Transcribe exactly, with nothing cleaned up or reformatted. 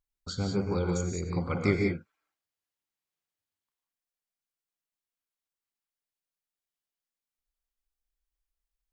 emocionante poder este, compartir.